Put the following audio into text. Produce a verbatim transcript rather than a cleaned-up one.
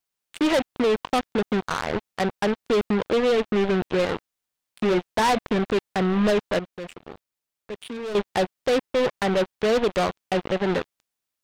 She had smooth, cross-looking eyes, and unshaven, always moving ears. She was bad-tempered and most unsociable, but she was as faithful and as brave a dog as ever lived.